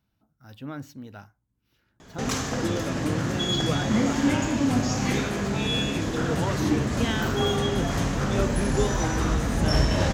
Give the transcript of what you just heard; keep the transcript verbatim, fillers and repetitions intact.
아주 많습니다.